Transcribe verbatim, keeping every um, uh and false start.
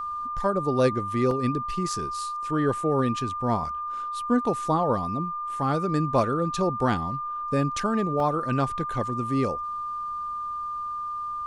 part of a leg of veal into pieces, three or four inches broad. Sprinkle flour on them, fry them in butter until brown, then turn in water enough to cover the veal.